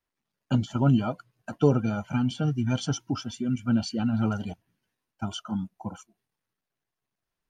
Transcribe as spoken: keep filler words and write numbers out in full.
En segon lloc, atorga a França diverses possessions venecianes a l'Adriàtic, tals com Corfú.